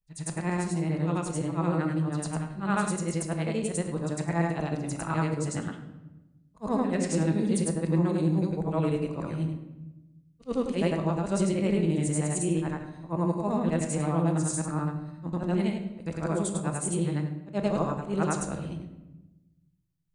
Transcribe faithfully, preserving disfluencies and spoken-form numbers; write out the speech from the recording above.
Kompleksia on yhdistetty moniin huippupoliitikkoihin. Tutkijat ovat tosi erimielisiä siitä, onko kompleksia olemassakaan, mutta ne, jotka uskovat siihen, vetoavat tilastoihin.